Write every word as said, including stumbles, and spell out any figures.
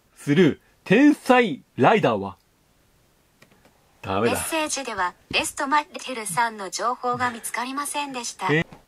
する天才ライダーは。ダメだ。メッセージではレストマッテルさんの情報が見つかりませんでした。